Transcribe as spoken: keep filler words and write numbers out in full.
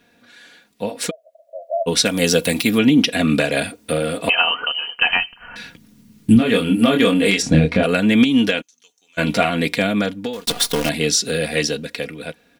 A felhasználó személyzeten kívül nincs embere. A... Nagyon, nagyon észnél kell lenni, mindent dokumentálni kell, mert borzasztó nehéz helyzetbe kerülhet.